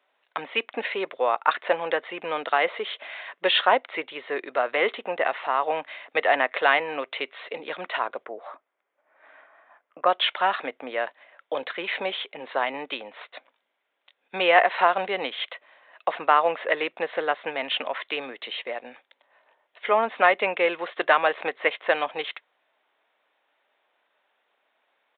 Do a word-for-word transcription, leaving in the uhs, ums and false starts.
Am siebten Februar achtzehnhundertsiebenunddreißig beschreibt sie diese überwältigende Erfahrung mit einer kleinen Notiz in ihrem Tagebuch. Gott sprach mit mir und rief mich in seinen Dienst. Mehr erfahren wir nicht. Offenbarungserlebnisse lassen Menschen oft demütig werden. Florence Nightingale wusste damals mit sechzehn noch nicht,